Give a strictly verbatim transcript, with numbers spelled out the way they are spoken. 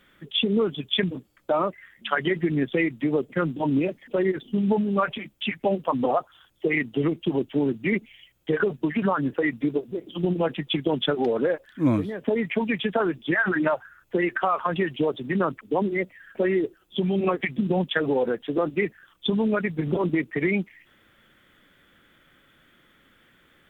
Chino Chim Dang, Chagin say do a term bomb here, say Sumbum not Chipong Tamba, say Duru to the D, take a Bujilan, say do the Sumbum not Chipon Chagore, say Chogi Chita Jerry, say Car Hanshi George Dinner to Domini, say Sumbum not Chipon Chagore, Chagodi, Sumbum not Bidon de Tring.